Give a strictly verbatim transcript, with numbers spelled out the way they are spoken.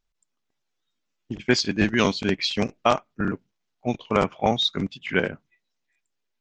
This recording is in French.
Il fait ses débuts en sélection A le contre la France comme titulaire.